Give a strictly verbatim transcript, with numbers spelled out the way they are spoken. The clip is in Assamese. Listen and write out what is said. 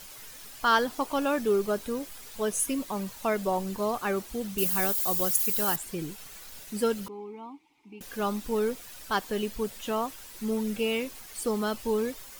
পালসকলৰ দুৰ্গটো পশ্চিম অংশৰ বংগ আৰু পূব বিহাৰত অৱস্থিত আছিল, য'ত গৌড়, বিক্ৰমপুৰ, পাটলিপুত্ৰ, মুংগেৰ, সোমাপুৰ,